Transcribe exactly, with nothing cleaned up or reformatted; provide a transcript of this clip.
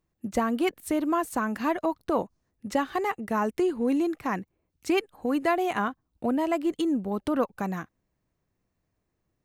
ᱡᱟᱸᱜᱮᱫ ᱥᱮᱨᱢᱟ ᱥᱟᱸᱜᱷᱟᱨ ᱚᱠᱛᱚ ᱡᱟᱦᱟᱱᱟᱜ ᱜᱟᱹᱞᱛᱤ ᱦᱩᱭ ᱞᱮᱱᱠᱷᱟᱱ ᱪᱮᱫ ᱦᱩᱭ ᱫᱟᱲᱮᱭᱟᱜᱼᱟ ᱚᱱᱟ ᱞᱟᱹᱜᱤᱫ ᱤᱧ ᱵᱚᱛᱚᱨᱚᱜ ᱠᱟᱱᱟ ᱾